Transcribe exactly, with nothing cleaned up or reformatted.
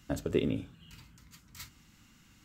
Nah, seperti ini.